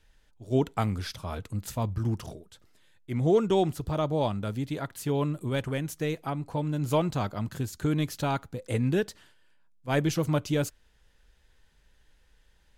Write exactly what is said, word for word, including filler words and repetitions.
rot angestrahlt, und zwar blutrot. Im Hohen Dom zu Paderborn, da wird die Aktion Red Wednesday am kommenden Sonntag, am Christkönigstag, beendet. Weihbischof Matthias